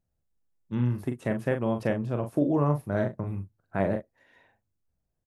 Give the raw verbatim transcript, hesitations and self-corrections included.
Ừ, thích chém xếp đúng không? Chém cho nó phũ đúng không? Đấy, ừ, hay đấy.